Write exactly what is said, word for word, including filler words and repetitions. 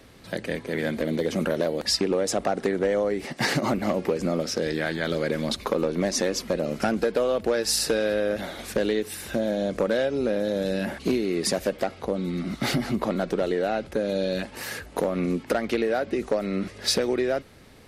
O sea, que, que evidentemente que es un relevo. Si lo es a partir de hoy o no, pues no lo sé, ya, ya lo veremos con los meses. Pero ante todo, pues eh, feliz eh, por él eh, y se acepta con, con naturalidad, eh, con tranquilidad y con seguridad.